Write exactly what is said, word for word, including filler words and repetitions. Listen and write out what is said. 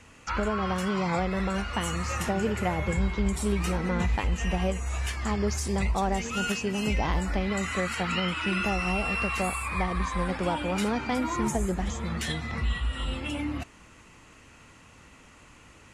Pero na lang hiyawan ng mga fans dahil grabe ng kinikilig ng mga fans dahil halos ilang oras na po silang nag-aantay na perform ng Kim Tae-hwa. Ito po, labis na natuwa po ang mga fans ng paglabas ng kanta.